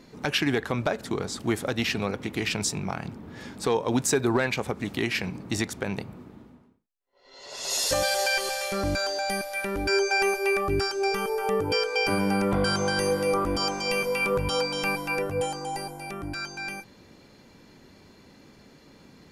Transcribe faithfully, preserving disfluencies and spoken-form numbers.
Actually, they come back to us with additional applications in mind. So I would say the range of application is expanding.